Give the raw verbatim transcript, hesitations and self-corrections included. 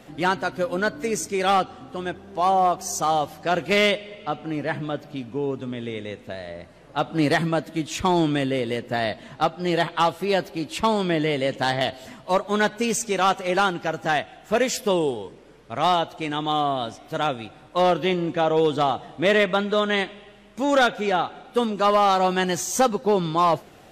यहां तक कि उनतीस की रात तुम्हें पाक साफ करके अपनी रहमत की गोद में ले लेता है, अपनी रहमत की छांव में ले लेता है, अपनी आफियत की छांव में ले लेता है। और उनतीस की रात ऐलान करता है, फरिश्तों रात की नमाज तरावी और दिन का रोजा मेरे बंदों ने पूरा किया, तुम गवाह हो, मैंने सबको माफ